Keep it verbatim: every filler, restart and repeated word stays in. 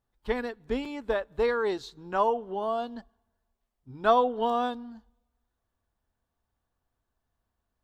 Can it be that there is no one, no one